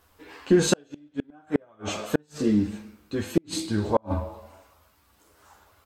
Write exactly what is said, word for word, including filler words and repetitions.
qu'il s'agit du mariage festif du Fils du roi.